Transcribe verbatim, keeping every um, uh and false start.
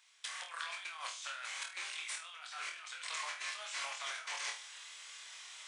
por lo menos eh, tranquilizadoras, al menos en estos momentos. Nos alegramos.